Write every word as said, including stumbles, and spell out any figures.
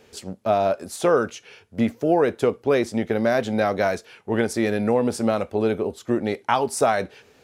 uh, search before it took place. And you can imagine now, guys, we're going to see an enormous amount of political scrutiny outside